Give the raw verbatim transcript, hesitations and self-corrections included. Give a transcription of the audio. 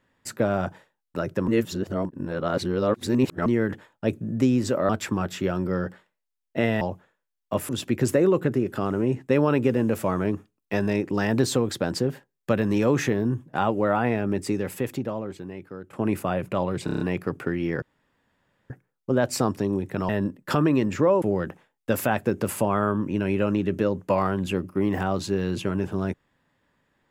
like the like these are much, much younger. And because they look at the economy, they want to get into farming, and they land is so expensive. But in the ocean, out where I am, it's either fifty dollars an acre or twenty-five dollars an acre per year. Well, that's something we can all, and coming in drove forward, the fact that the farm, you know, you don't need to build barns or greenhouses or anything like that.